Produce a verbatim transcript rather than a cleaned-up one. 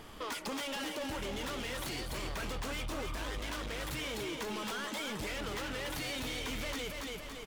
Kumengalito muri nino mesi Bantu tuikuta nino mesi Tu mama inge no no nesi Iveni